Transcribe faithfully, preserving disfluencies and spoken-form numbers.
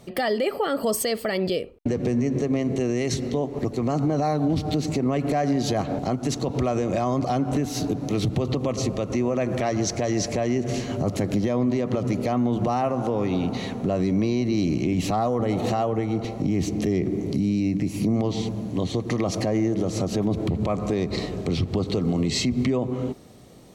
Alcalde Juan José Frangé. Independientemente de esto, lo que más me da gusto es que no hay calles ya. Antes, copla de, antes el presupuesto participativo eran calles, calles, calles, hasta que ya un día platicamos Bardo y Vladimir y, y Isaura y Jauregui y, este, y dijimos nosotros las calles las hacemos por parte del presupuesto del municipio.